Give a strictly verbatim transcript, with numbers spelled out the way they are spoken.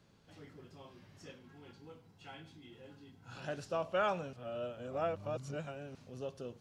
Three-quarter time, seven points. What changed for you? How did you? I had to start fouling. Uh, in life, I'd say I was up to